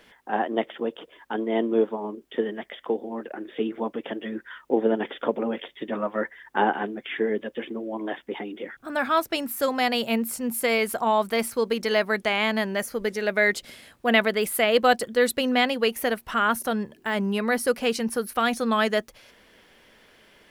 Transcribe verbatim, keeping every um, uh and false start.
uh, next week, and then move on to the next cohort and see what we can do over the next couple of weeks to deliver uh, and make sure that there's no one left behind here. And there has been so many instances of this will be delivered then and this will be delivered whenever they say, but there's been many weeks that have passed on uh, numerous occasions, so it's vital now that